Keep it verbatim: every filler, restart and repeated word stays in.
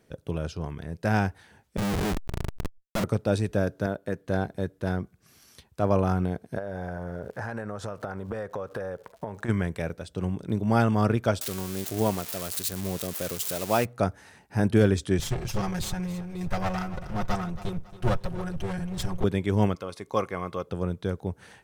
tulee Suomeen. Tämä tarkoittaa sitä, että, että, että tavallaan äh, hänen osaltaan niin B K T on kymmenkertaistunut. Niin kuin maailma on rikastunut niin kuin huomattavasti sen muuton perusteella. Vaikka hän työllistyisi Suomessa niin, niin tavallaan matalankin tuottavuuden työhön, niin se on kuitenkin huomattavasti korkeamman tuottavuuden työ kuin